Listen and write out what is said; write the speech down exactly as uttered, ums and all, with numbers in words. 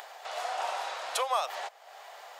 Tomado.